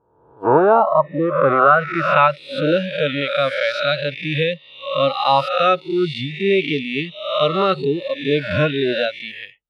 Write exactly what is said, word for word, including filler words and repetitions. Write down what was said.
जोया अपने परिवार के साथ सुलह करने का फैसला करती है और आफताब को जीतने के लिए परमा को अपने घर ले जाती है।